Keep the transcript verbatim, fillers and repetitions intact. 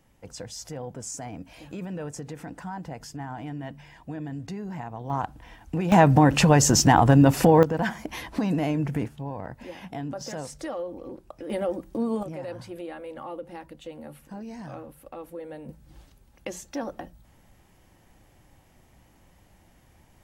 are still the same, even though it's a different context now in that women do have a lot. We have more choices now than the four that I we named before. Yeah. And but so, there's still, you know, look yeah. at M T V. I mean, all the packaging of oh, yeah. of, of women is still a,